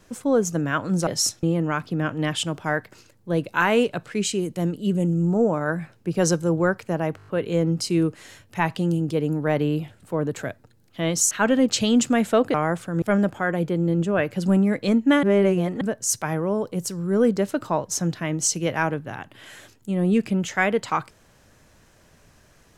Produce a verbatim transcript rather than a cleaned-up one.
beautiful as the mountains are in Rocky Mountain National Park, like I appreciate them even more because of the work that I put into packing and getting ready for the trip. Okay, so how did I change my focus from, from the part I didn't enjoy? Because when you're in that spiral, it's really difficult sometimes to get out of that. You know, you can try to talk